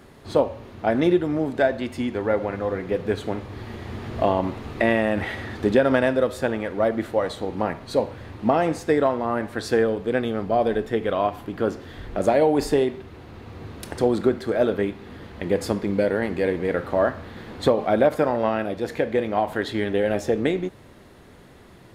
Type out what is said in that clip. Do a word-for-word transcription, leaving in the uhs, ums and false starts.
So I needed to move that G T, the red one, in order to get this one. Um, and the gentleman ended up selling it right before I sold mine. So mine stayed online for sale, didn't even bother to take it off, because as I always say, it's always good to elevate and get something better and get a better car. So I left it online. I just kept getting offers here and there, and I said maybe